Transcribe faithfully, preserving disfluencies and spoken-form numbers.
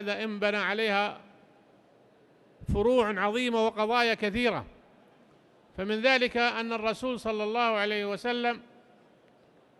إن بنى عليها فروع عظيمة وقضايا كثيرة. فمن ذلك أن الرسول صلى الله عليه وسلم